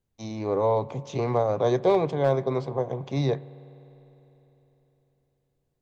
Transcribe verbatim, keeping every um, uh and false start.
Y, bro, qué chimba, ¿verdad? Yo tengo muchas ganas de conocer Barranquilla.